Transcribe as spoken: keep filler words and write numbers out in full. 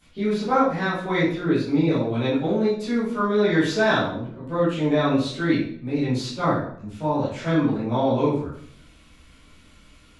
He was about halfway through his meal when an only too familiar sound, approaching down the street, made him start and fall a-trembling all over.